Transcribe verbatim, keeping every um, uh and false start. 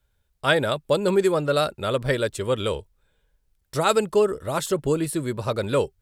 ఆయన పంతొమ్మిది వందల నలభైల చివర్లో ట్రావెన్కోర్ రాష్ట్ర పోలీసు విభాగంలో